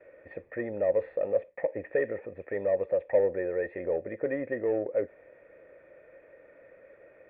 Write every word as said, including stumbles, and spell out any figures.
Supreme Novice, and that's pro he's favourite for the Supreme Novice. That's probably the race he'll go, but he could easily go out